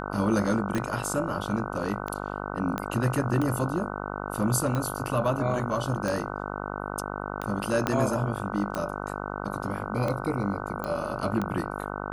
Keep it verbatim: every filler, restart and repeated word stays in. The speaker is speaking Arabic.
هقول لك قبل البريك احسن، عشان انت ايه، ان كده كده الدنيا فاضيه، فمثلا الناس بتطلع بعد البريك اه بعشر دقايق، فبتلاقي اه الدنيا زحمه اه في البي بتاعتك. انا كنت بحبها اكتر لما بتبقى قبل البريك.